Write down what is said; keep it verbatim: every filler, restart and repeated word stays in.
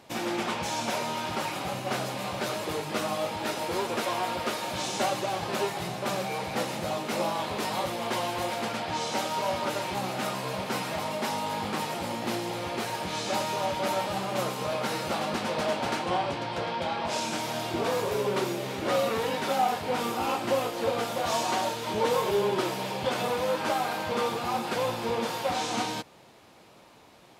Aku